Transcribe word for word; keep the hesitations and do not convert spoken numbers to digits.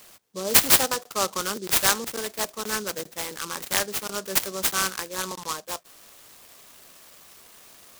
باعث می‌شود کارکنان بیشتر مشارکت کنند و بهترین عملکردشان را داشته باشند. اگر ما مؤدب